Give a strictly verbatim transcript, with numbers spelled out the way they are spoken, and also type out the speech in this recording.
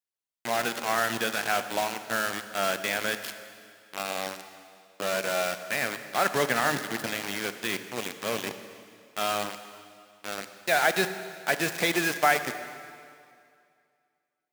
Rhonda's arm doesn't have long-term uh, damage. Um, but, uh, man, a lot of broken arms recently in the U F C. Holy moly. Um, uh, yeah, I just, I just hated this fight because